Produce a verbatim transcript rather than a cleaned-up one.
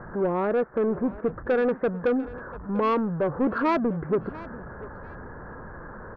स्वारसन्धिचित्करणशब्दं मां बहुधा बिभ्यति।